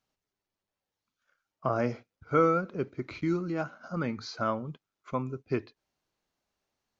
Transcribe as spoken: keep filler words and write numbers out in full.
I heard a peculiar humming sound from the pit.